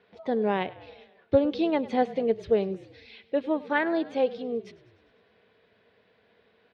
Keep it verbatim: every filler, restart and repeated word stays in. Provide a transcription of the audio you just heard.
Left and right, blinking and testing its wings, before finally taking